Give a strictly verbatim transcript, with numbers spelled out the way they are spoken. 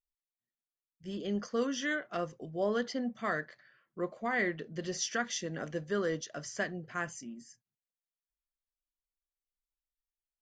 The enclosure of Wollaton Park required the destruction of the village of Sutton Passeys.